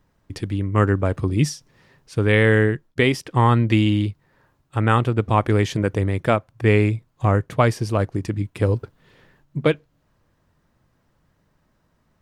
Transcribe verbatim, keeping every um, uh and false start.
to be murdered by police. So they're based on the amount of the population that they make up, they are twice as likely to be killed. But